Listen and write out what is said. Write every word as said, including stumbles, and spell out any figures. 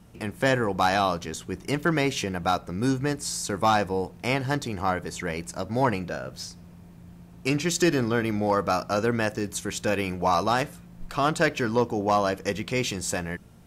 and federal biologists with information about the movements, survival, and hunting harvest rates of mourning doves. Interested in learning more about other methods for studying wildlife? Contact your local wildlife education center.